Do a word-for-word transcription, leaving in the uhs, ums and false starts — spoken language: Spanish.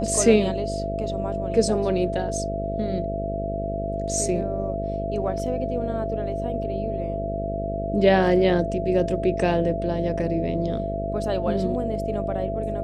coloniales sí, que son más bonitas. Que son bonitas. Mm. Sí. Pero igual se ve que tiene una naturaleza increíble, ¿eh? Ya, ya, típica tropical de playa caribeña. Pues al igual mm. es un buen destino para ir porque no